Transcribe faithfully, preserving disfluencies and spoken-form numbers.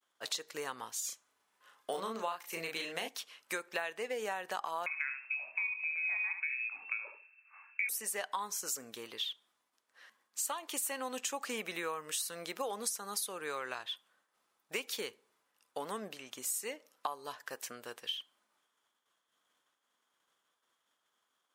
açıklayamaz. Onun vaktini bilmek, göklerde ve yerde ağır size ansızın gelir. Sanki sen onu çok iyi biliyormuşsun gibi onu sana soruyorlar. De ki, onun bilgisi Allah katındadır.